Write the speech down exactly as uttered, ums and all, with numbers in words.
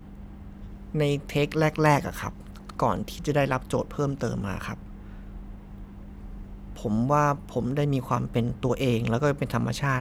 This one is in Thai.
ในเทคแรกๆอะครับก่อนที่จะได้รับโจทย์เพิ่มเติมมาครับผมว่าผมได้มีความเป็นตัวเองแล้วก็เป็นธรรมชาติ